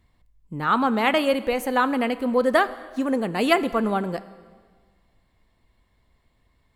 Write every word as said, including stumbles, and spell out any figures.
நாம மேடை ஏறி பேசலாம்னு நினைக்கும் போதுதான் இவனுங்க நையாண்டி பண்ணுவானுங்க.